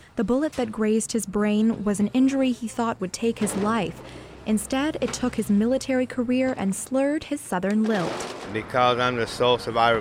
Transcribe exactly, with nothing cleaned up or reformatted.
The bullet that grazed his brain was an injury he thought would take his life. Instead, it took his military career and slurred his Southern lilt. Because I'm the sole survivor